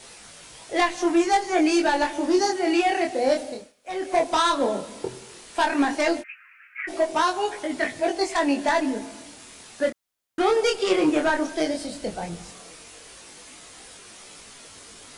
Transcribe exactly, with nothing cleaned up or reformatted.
Las subidas del I V A, las subidas del I R P F, el copago farmacéutico, el copago, el transporte sanitario. Pero ¿dónde quieren llevar ustedes este país?